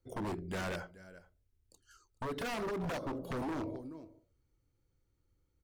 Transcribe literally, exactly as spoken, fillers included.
kuba eddala. Bw'otambudda ku kkono